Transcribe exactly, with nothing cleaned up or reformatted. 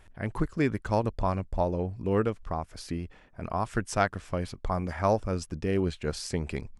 And quickly they called upon Apollo, lord of prophecy, and offered sacrifice upon the health as the day was just sinking.